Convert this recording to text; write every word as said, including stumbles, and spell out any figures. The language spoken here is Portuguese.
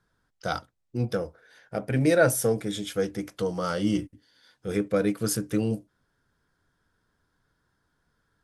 Tá. Então, a primeira ação que a gente vai ter que tomar aí, eu reparei que você tem um